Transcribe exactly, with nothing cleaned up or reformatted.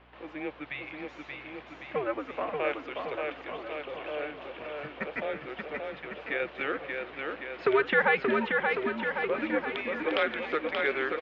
Closing up the beam. Oh, that was a five. Fives are stuck together. So what's your height? So what's your height? What's your height? What's your height? The fives are stuck together.